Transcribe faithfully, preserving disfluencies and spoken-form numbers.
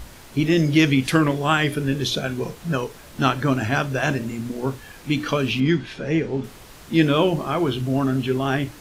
He didn't give eternal life and then decide, well, no, not going to have that anymore because you failed. You know, I was born on July